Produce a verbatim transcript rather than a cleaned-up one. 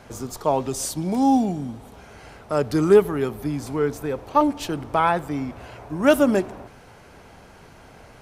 It's called a smooth uh, delivery of these words. They are punctured by the rhythmic